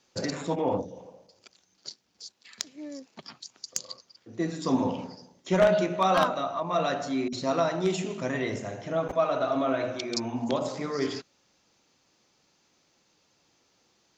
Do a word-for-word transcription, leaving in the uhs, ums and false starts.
Tezi somo. Tezi somo. Kira ki pala ta amala ji shala nyeshu karere sa. Kira pala ta amala ki most favorite.